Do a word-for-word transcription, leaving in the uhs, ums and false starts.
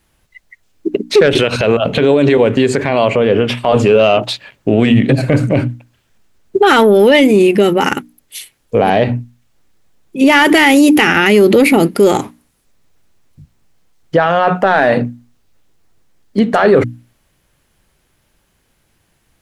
确实很冷。这个问题我第一次看到的时候也是超级的无语。那我问你一个吧，来，鸭蛋一打有多少个？鸭蛋一打有